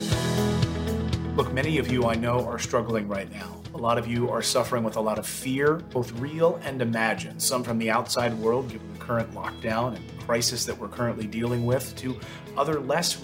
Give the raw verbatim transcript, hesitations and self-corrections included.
Look, many of you I know are struggling right now. A lot of you are suffering with a lot of fear, both real and imagined, some from the outside world, given the current lockdown and crisis that we're currently dealing with, to other less